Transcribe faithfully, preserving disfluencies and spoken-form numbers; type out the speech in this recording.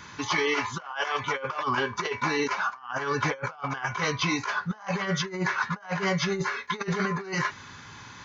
The streets, I don't care about my lip dick, please. I only care about mac and cheese, mac and cheese, mac and cheese. Give it to me, please.